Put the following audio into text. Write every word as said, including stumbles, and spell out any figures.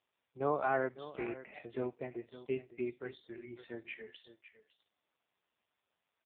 No Arab state has opened its state papers to researchers.